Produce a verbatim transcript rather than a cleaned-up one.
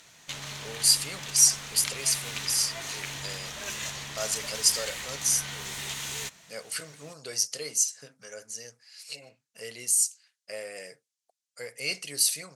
os filmes, os três filmes que é, fazem aquela história antes do, é, o filme um, dois e três, melhor dizendo, eles é, entre os filmes